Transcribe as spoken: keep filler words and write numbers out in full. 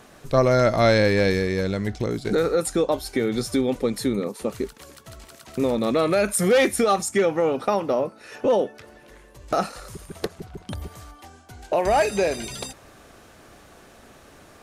Oh, yeah, yeah, yeah, yeah. Let me close it. Let's go upscale. Just do one point two now. Fuck it. No, no, no. That's way too upscale, bro. Calm down. Whoa. Uh, Alright then.